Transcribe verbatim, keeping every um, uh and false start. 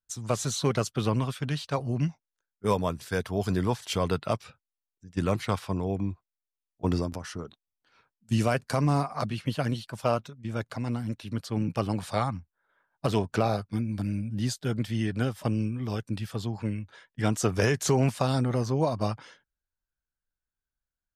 Was ist so das Besondere für dich da oben? Ja, man fährt hoch in die Luft, schaltet ab, sieht die Landschaft von oben und ist einfach schön. Wie weit kann man, habe ich mich eigentlich gefragt, wie weit kann man eigentlich mit so einem Ballon fahren? Also klar, man, man liest irgendwie ne, von Leuten, die versuchen, die ganze Welt zu umfahren oder so, aber